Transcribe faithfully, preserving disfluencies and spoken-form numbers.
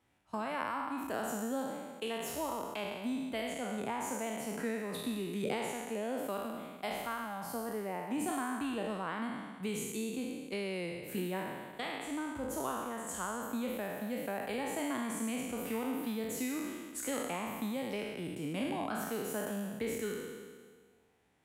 højere afgifter osv., eller tror, at vi danskere, vi er så vant til at køre vores bil, vi er så glade for den, at fremover så vil det være lige så mange biler på vejene, hvis ikke øh, flere. Ring til mig på tooghalvfjerds tredive fireogfyrre fireogfyrre, eller send mig en sms på fjorten fireogtyve, skriv R fire, lav et mellemrum, og skriv så din besked.